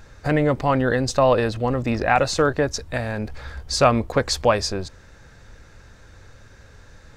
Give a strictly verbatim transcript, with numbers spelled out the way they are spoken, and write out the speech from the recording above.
Depending upon your install is one of these A T A circuits and some quick splices.